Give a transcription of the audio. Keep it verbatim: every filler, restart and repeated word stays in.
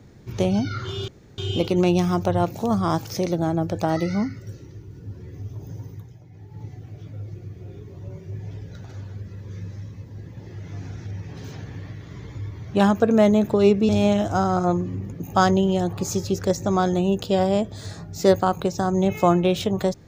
हैं, लेकिन मैं यहाँ पर आपको हाथ से लगाना बता रही हूँ। यहाँ पर मैंने कोई भी आ, पानी या किसी चीज़ का इस्तेमाल नहीं किया है, सिर्फ आपके सामने फाउंडेशन का